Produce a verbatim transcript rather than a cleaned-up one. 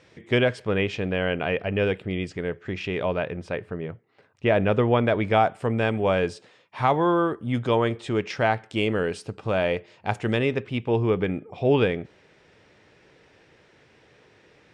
Good explanation there. And I, I know the community is going to appreciate all that insight from you. Yeah, another one that we got from them was, how are you going to attract gamers to play after many of the people who have been holding